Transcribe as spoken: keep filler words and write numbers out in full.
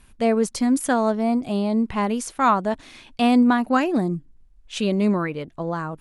There was Tim Sullivan and Patty's father and Mike Whalen, she enumerated aloud.